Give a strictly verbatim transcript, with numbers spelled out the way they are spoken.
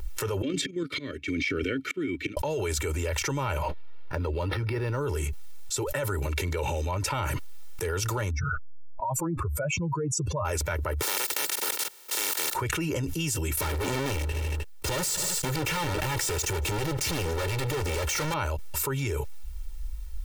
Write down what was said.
For the ones who work hard to ensure their crew can always go the extra mile, and the ones who get in early so everyone can go home on time, there's Grainger, offering professional-grade supplies backed by quickly and easily find what you need. Plus, you can count on access to a committed team ready to go the extra mile for you.